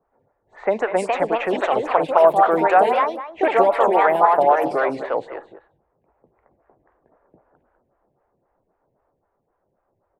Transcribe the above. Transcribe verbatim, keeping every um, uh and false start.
Centre vent temperatures on a twenty-five degree day should drop to around five degrees Celsius.